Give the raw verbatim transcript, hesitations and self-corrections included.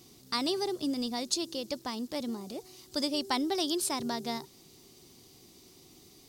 அனைவரும் இந்த நிகழ்ச்சியை கேட்டு பயன்பெறுமாறு புதுகை பண்பலையின் சார்பாக